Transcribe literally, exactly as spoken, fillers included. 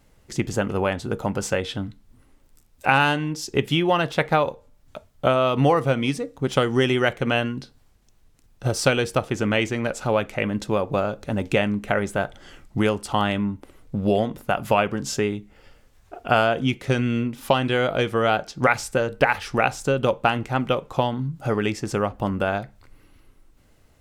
sixty percent of the way into the conversation. And if you want to check out uh, more of her music, which I really recommend, her solo stuff is amazing. That's how I came into her work, and again carries that real-time warmth, that vibrancy. Uh, you can find her over at rasta dash rasta dot bandcamp dot com. Her releases are up on there.